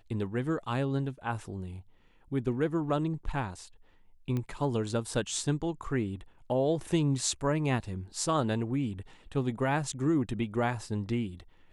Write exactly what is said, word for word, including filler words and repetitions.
in the river island of Athelney, with the river running past, in colours of such simple creed, all things sprang at him, sun and weed, till the grass grew to be grass indeed,